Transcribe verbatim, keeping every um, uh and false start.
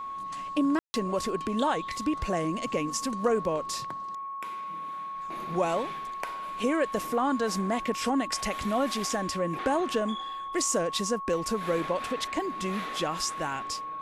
Imagine what it would be like to be playing against a robot. Well, here at the Flanders Mechatronics Technology Centre in Belgium, researchers have built a robot which can do just that.